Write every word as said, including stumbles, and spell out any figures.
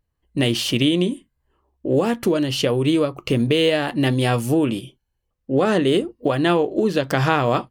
na ishirini, watu wanashauriwa kutembea na miavuli. Wale wanaouza kahawa